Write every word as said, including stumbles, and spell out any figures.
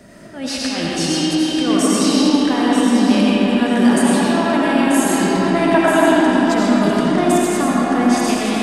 石川一企業推進委員会の質疑で、長く朝日農家にあります東大学生委員長伊藤大輔さんをお迎えして、